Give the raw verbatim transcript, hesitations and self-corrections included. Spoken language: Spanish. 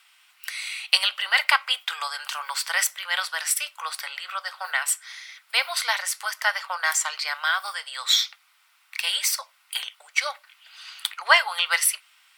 En el primer capítulo, dentro de los tres primeros versículos del libro de Jonás, vemos la respuesta de Jonás al llamado de Dios. ¿Qué hizo? Él huyó. Luego, en el versículo